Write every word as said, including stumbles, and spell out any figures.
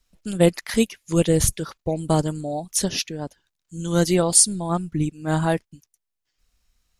Im Zweiten Weltkrieg wurde es durch Bombardement zerstört, nur die Außenmauern blieben erhalten.